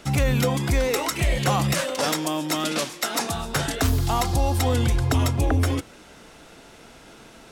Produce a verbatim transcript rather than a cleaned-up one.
Que lo que, ah, la mamá lo, above only.